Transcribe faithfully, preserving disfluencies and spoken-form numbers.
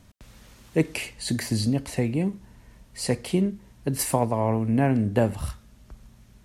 Ekk seg tezniqt-agi, sakin ad teffɣeḍ ɣer unnar n ddabex.